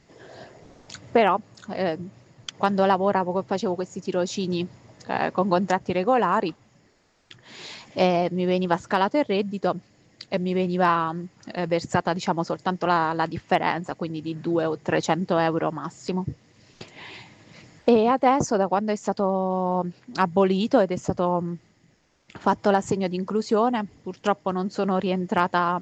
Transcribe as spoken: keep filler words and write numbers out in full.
Però, ehm, quando lavoravo che facevo questi tirocini, ehm, con contratti regolari, ehm, mi veniva scalato il reddito e mi veniva, ehm, versata diciamo soltanto la la differenza, quindi di due o trecento euro massimo. E adesso da quando è stato abolito ed è stato fatto l'assegno di inclusione, purtroppo non sono rientrata